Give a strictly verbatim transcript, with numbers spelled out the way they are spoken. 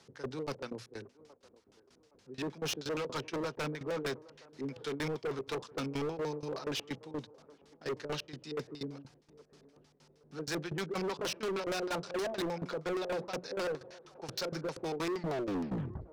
כדור אתה נופל. בדיוק כמו שזה לא חשוב לתרנגולת, אם תולים אותו בתוך תנור או על שיפוד, העיקר שהיא תהיה טעימה. וזה בדיוק גם לא חשוב לחייל, אם הוא מקבל לארוחת ערב, קופסת גפרורים,